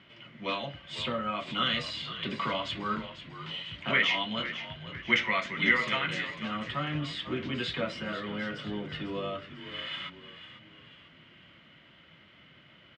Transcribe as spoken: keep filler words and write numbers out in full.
Well, started off nice. Did the crossword. Had Which? An omelet. Which crossword? New York Times? No, Times, we, we discussed that earlier. It's a little too, uh...